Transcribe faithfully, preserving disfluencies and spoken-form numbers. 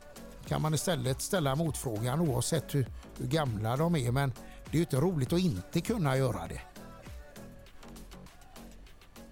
kan man istället ställa motfrågan oavsett hur, hur gamla de är, men det är ju inte roligt att inte kunna göra det.